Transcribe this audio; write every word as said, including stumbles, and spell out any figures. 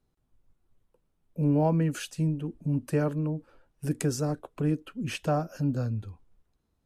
Um homem vestindo um terno de casaco preto está andando.